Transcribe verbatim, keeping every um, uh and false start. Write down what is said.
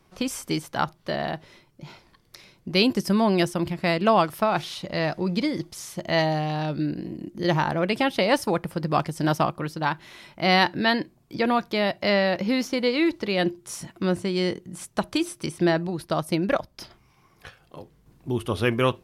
Statistiskt att eh, det är inte så många som kanske lagförs eh, och grips eh, i det här. Och det kanske är svårt att få tillbaka sina saker och sådär. Eh, men Jan-Åke, eh, hur ser det ut rent, om man säger statistiskt, med bostadsinbrott? Bostadsinbrott